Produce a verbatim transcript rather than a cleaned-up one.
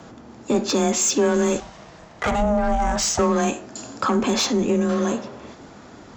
yeah, Jess, you're like paranoia, so like compassionate, you know, like